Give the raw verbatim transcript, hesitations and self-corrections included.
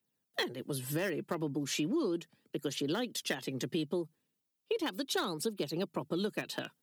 and it was very probable she would, because she liked chatting to people, he'd have the chance of getting a proper look at her.